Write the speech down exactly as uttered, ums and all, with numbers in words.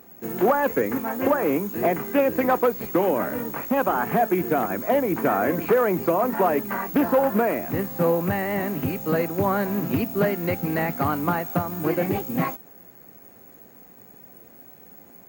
laughing, playing, and dancing up a storm. Have a happy time anytime sharing songs like This Old Man. This old man, he played one, he played knick-knack on my thumb with a knick-knack.